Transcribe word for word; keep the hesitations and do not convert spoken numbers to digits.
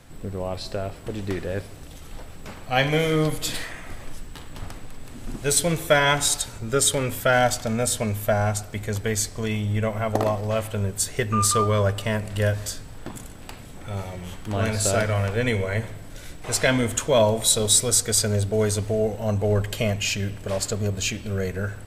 Moved a lot of stuff. What'd you do, Dave? I moved this one fast, this one fast, and this one fast because basically you don't have a lot left and it's hidden so well I can't get um, line of sight on it anyway. This guy moved twelve, so Sliskus and his boys on board can't shoot, but I'll still be able to shoot the Raider.